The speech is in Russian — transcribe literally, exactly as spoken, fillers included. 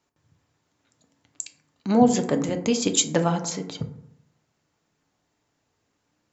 музыка две тысячи двадцать